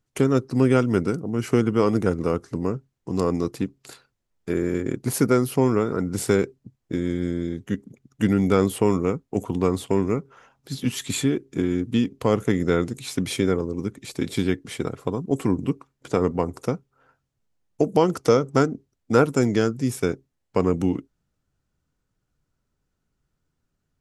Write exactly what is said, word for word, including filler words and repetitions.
Ken aklıma gelmedi ama şöyle bir anı geldi aklıma. Onu anlatayım. Ee, liseden sonra, hani lise e, gü- gününden sonra, okuldan sonra biz üç kişi e, bir parka giderdik. İşte bir şeyler alırdık. İşte içecek bir şeyler falan. Otururduk bir tane bankta. O bankta ben nereden geldiyse bana bu